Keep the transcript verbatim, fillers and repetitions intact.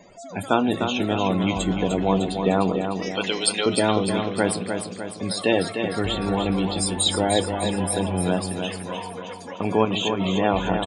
I found an instrumental on YouTube that I wanted to download, but there was no downloading present. Instead, the person wanted me to subscribe and then send him a message. I'm going to show you now how